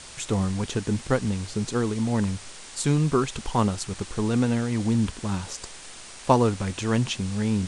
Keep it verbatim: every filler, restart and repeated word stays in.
storm, which had been threatening since early morning, soon burst upon us with a preliminary wind blast, followed by drenching rain